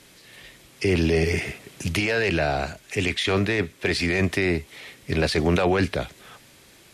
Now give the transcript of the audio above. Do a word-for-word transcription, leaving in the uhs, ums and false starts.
el, eh, el día de la elección de presidente en la segunda vuelta,